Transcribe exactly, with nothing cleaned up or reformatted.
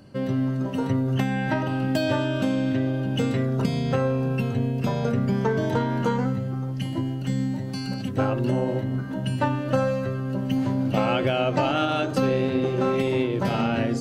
Namo Bhagavate